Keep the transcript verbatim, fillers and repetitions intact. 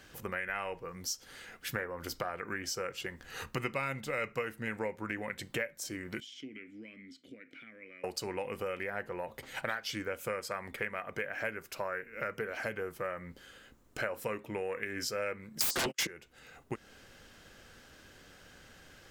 for the main albums, which maybe I'm just bad at researching. But the band, uh, both me and Rob really wanted to get to, that sort of runs quite parallel to a lot of early Agalloch, and actually their first album came out a bit ahead of Ty, a bit ahead of um, Pale Folklore, is um, Sculptured.